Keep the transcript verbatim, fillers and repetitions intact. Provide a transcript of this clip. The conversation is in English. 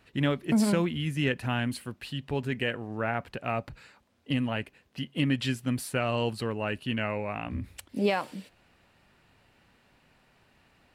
You know, it's mm-hmm. so easy at times for people to get wrapped up in like the images themselves, or like, you know, um, yeah.